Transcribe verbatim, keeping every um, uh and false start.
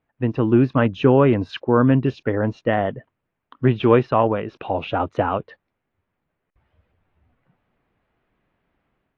than to lose my joy and squirm in despair instead. Rejoice always, Paul shouts out.